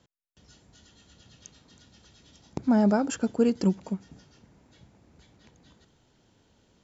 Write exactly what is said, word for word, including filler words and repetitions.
моя бабушка курит трубку